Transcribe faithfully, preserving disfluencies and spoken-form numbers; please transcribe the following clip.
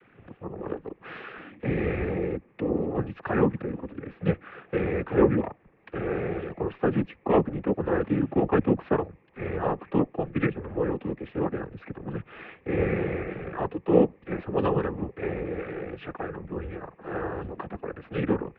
えー、っと、本日火曜日ということでですね、えー、火曜日は、えー、このスタジオチックアークにて行われている公開トークサロン、えー、アークとコンビネーションの模様をお届けしているわけなんですけどもね、えー、アートとさまざまな、えー、社会の分野の方からですね、いろいろ